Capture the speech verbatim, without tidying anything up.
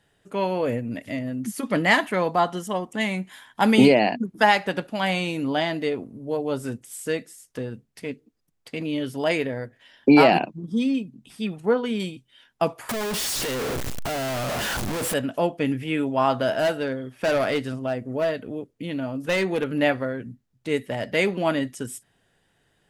and and supernatural about this whole thing. I mean, yeah. the fact that the plane landed, what was it, six to ten, ten years later. Yeah. Um, he he really approached it uh, with an open view, while the other federal agents, like, what, you know, they would have never did that. They wanted to